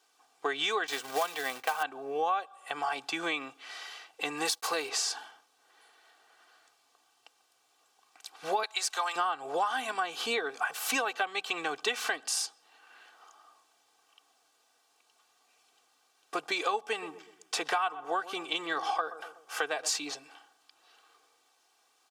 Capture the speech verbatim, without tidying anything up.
where you are just wondering, God, what am I doing in this place? What is going on? Why am I here? I feel like I'm making no difference. But be open to God working in your heart for that season.